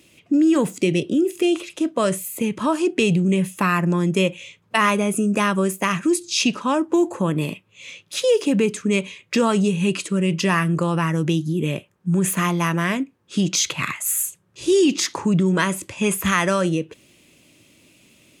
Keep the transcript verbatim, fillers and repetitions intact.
میفته به این فکر که با سپاه بدون فرمانده بعد از این دوازده روز چیکار بکنه؟ کیه که بتونه جای هکتور جنگاور رو بگیره؟ مسلماً هیچ کس. هیچ کدوم از پسرای